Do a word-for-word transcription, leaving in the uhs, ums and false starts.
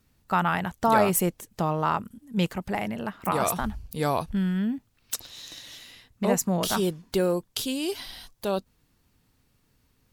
kanaina tai sitten tuolla microplanella raastan. Joo. joo. Mm. Mitäs muuta? Okidoki. Tot...